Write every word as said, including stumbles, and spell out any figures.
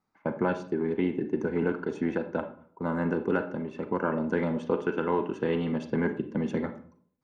Plasti või riideid ei tohi lõkkesse visata, kuna nende põletamise korral on tegemist otsese looduse ja inimeste mürgitamisega.